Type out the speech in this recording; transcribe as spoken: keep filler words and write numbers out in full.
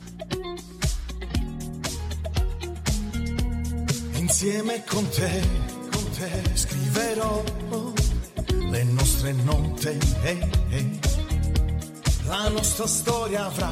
Insieme con te, con te scriverò le nostre note, eh, eh. La nostra storia avrà